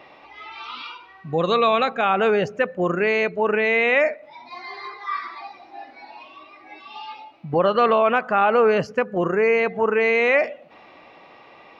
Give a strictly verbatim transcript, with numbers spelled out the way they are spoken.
బురదలోన కాలు వేస్తే పొర్రే పొర్రే బురదలోన కాలు వేస్తే పొర్రే పొర్రే